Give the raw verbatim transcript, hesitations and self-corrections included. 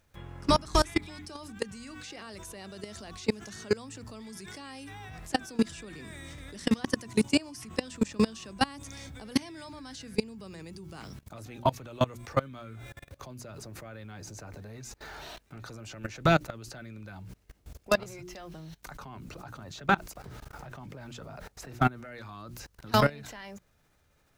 כמו בכל סיפור טוב, בדיוק כשאלכס היה בדרך להגשים את החלום של כל מוזיקאי, צצו מכשולים. לחברת התקליטים הוא סיפר שהוא שומר שבת, אבל הם לא ממש הבינו במה מדובר. I was being offered a lot of promo concerts on Friday nights and Saturdays, and because I'm shomer Shabbat, I was turning them down. What did you tell them? I can't play, I can't, it's Shabbat. I can't play on Shabbat. So they found it very hard. It was How very, many times?